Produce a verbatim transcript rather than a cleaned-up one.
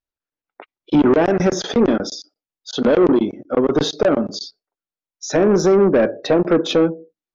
He ran his fingers slowly over the stones, sensing their temperature